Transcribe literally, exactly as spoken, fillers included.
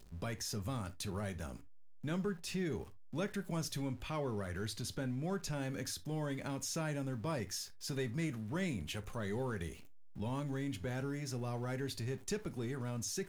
Bike Savant to ride them. Number two. Lectric wants to empower riders to spend more time exploring outside on their bikes, so they've made range a priority. Long-range batteries allow riders to hit typically around sixty